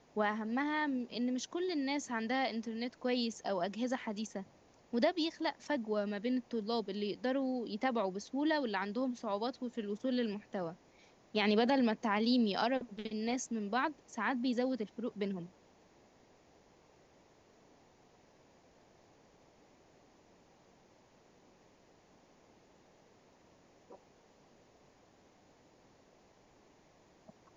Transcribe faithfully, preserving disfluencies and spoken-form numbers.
واهمها م- ان مش كل الناس عندها انترنت كويس او اجهزة حديثة، وده بيخلق فجوة ما بين الطلاب اللي يقدروا يتابعوا بسهولة واللي عندهم صعوبات في الوصول للمحتوى. يعني بدل ما التعليم يقرب الناس من بعض، ساعات بيزود الفروق بينهم.